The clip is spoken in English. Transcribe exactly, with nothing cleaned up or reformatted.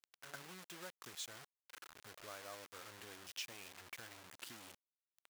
"I will directly, sir," replied Oliver, undoing the chain and turning the key.